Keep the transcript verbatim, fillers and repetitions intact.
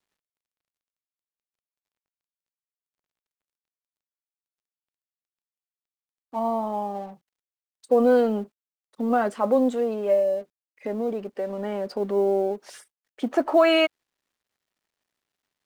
아. 저는 정말 자본주의의 괴물이기 때문에 저도 비트코인